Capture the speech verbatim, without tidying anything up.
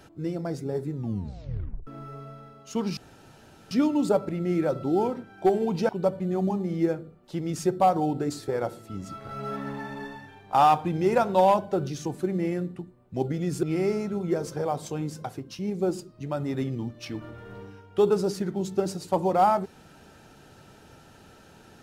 nem a mais leve nunca. Surgiu-nos a primeira dor com o diagnóstico da pneumonia, que me separou da esfera física. A primeira nota de sofrimento mobiliza o dinheiro e as relações afetivas de maneira inútil. Todas as circunstâncias favoráveis